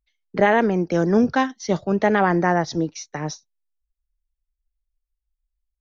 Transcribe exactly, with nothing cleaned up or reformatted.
Raramente o nunca se juntan a bandadas mixtas.